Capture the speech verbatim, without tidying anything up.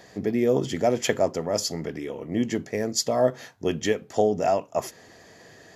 videos, you got to check out the wrestling video. A New Japan star legit pulled out a